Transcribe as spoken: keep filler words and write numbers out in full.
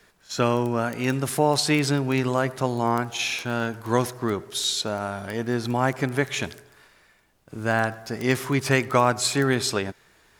So uh, in the fall season, we like to launch uh, growth groups. Uh, it is my conviction that if we take God seriously,